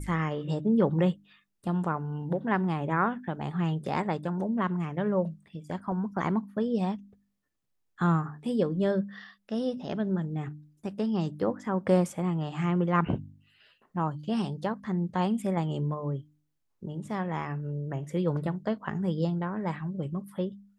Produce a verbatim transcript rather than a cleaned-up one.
xài thẻ tín dụng đi trong vòng bốn mươi lăm ngày đó, rồi bạn hoàn trả lại trong bốn mươi lăm ngày đó luôn, thì sẽ không mất lãi mất phí gì hết. À, thí dụ như cái thẻ bên mình nè, cái ngày chốt sau kê sẽ là ngày hai mươi lăm, rồi cái hạn chót thanh toán sẽ là ngày mười, miễn sao là bạn sử dụng trong cái khoảng thời gian đó là không bị mất phí.